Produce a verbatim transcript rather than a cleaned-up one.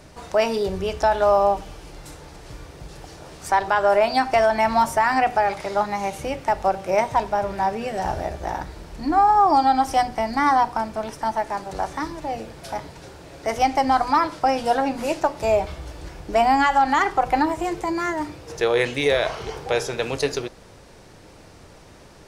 Pues invito a los salvadoreños que donemos sangre para el que los necesita, porque es salvar una vida, ¿verdad? No, uno no siente nada cuando le están sacando la sangre. Y, pues, se siente normal, pues yo los invito que vengan a donar porque no se siente nada. Este, hoy en día padecen de mucha insuficiencia.